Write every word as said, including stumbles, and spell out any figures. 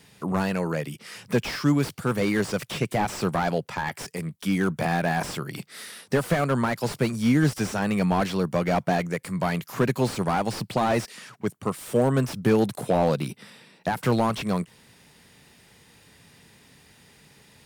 Rhino Ready, the truest purveyors of kick-ass survival packs and gear badassery. Their founder, Michael, spent years designing a modular bug-out bag that combined critical survival supplies with performance build quality. After launching on